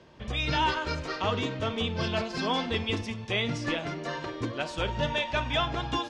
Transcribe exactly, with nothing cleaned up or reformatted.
Mira, ahorita mismo es la razón de mi existencia. La suerte me cambió con tus